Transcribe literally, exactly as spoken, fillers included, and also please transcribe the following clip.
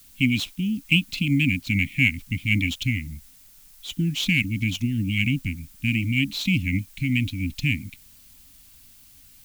He was full eighteen minutes and a half behind his time. Scrooge sat with his door wide open, that he might see him come into the tank.